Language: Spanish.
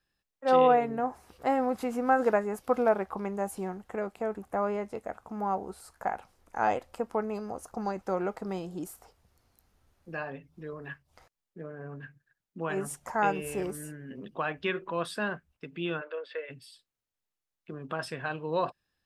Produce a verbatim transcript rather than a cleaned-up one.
Pero Chévere. bueno, eh, muchísimas gracias por la recomendación. Creo que ahorita voy a llegar como a buscar, a ver qué ponemos como de todo lo que me dijiste. Dale, de una, de una, de una. Bueno, Descanses. em, cualquier cosa, te pido entonces que me pases algo vos.